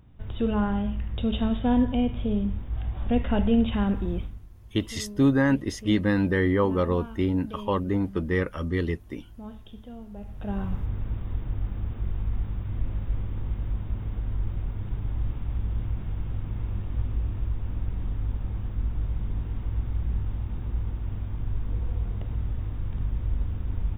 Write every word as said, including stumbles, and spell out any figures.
July two thousand eighteen. Recording time is. Each student is given their yoga routine according to their ability. Mosquito background.